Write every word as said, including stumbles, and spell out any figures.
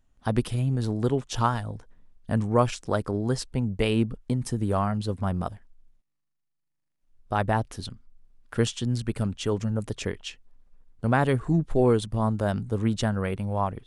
I became as a little child and rushed like a lisping babe into the arms of my mother. By baptism, Christians become children of the Church, no matter who pours upon them the regenerating waters.